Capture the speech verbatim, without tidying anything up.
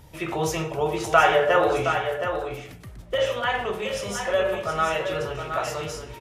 ficou sem prova e está aí até hoje. Deixa o like no vídeo, se inscreve no canal e ativa as notificações.